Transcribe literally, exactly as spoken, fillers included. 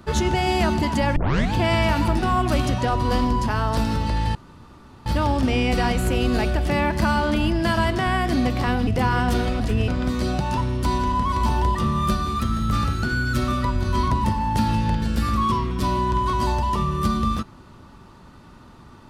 Bay up to Derry, I'm from Galway to Dublin town. No maid I seen like the fair Colleen that I met in the County Down.